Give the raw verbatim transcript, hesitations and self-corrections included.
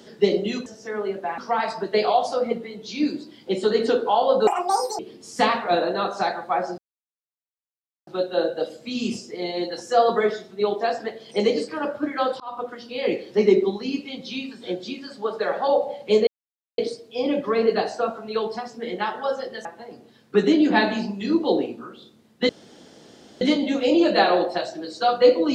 that knew necessarily about Christ, but they also had been Jews. And so they took all of those sac- uh, not sacrifices, but the, the feasts and the celebrations from the Old Testament, and they just kind of put it on top of Christianity. They, they believed in Jesus, and Jesus was their hope, and they just integrated that stuff from the Old Testament, and that wasn't the thing. But then you have these new believers that didn't do any of that Old Testament stuff. They believed